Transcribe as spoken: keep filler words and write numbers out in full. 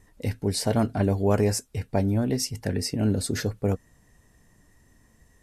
Expulsaron a los guardias españoles y establecieron los suyos propios.